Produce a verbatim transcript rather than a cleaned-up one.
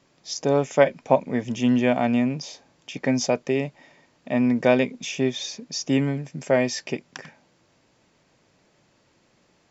Stir Fried Pork with Ginger Onions Chicken Satay and Garlic Chives Steamed Rice Cake